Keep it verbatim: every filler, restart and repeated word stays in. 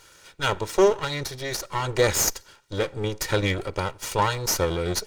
Now, before I introduce our guest, let me tell you about Flying Solo's